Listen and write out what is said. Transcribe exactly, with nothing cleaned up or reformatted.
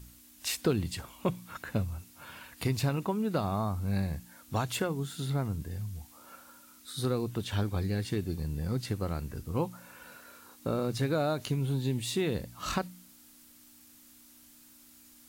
치떨리죠. 그야말로. 괜찮을 겁니다. 네. 마취하고 수술하는데요. 뭐. 수술하고 또 잘 관리하셔야 되겠네요. 재발 안 되도록. 어, 제가 김순심 씨 핫